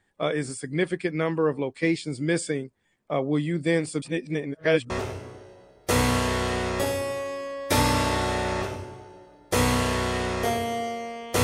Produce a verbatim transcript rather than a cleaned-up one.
uh, is a significant number of locations missing, uh, will you then submit?